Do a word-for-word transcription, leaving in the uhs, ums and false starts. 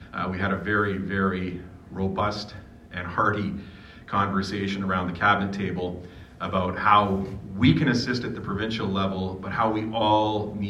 Uh, we had a very, very robust and hearty conversation around the cabinet table about how we can assist at the provincial level, but how we all need